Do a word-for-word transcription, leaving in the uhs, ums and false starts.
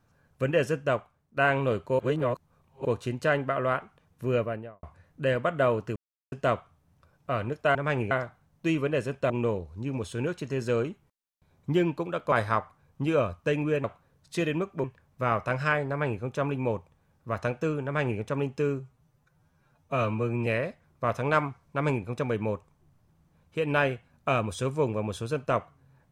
Vấn đề dân tộc đang nổi cộm với nhóm cuộc chiến tranh bạo loạn vừa và nhỏ đều bắt đầu từ dân tộc. Ở nước ta năm hai nghìn không trăm lẻ ba, tuy vấn đề dân tộc nổ như một số nước trên thế giới, nhưng cũng đã có bài học như ở Tây Nguyên chưa đến mức bùng vào tháng hai năm hai nghìn không trăm lẻ một và tháng tư năm hai nghìn không trăm lẻ bốn, ở Mường Nhé vào tháng năm năm hai nghìn không trăm mười một. Hiện nay, ở một số vùng và một số dân tộc